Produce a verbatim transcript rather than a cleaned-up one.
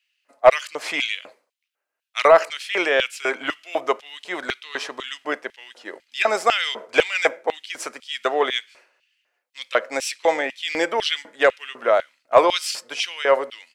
Арахнофілія. Арахнофілія – це любов до павуків для того, щоб любити павуків. Я не знаю, для мене павуки – це такі доволі, ну так, насікомі, які не дуже я полюбляю. Але ось до чого я веду.